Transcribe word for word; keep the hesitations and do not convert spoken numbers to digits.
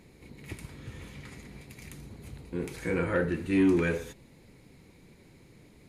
And it's kind of hard to do with